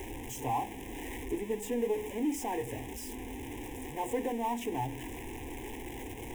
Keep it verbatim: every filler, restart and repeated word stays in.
Stop if you're concerned about any side effects. Now for denosumab,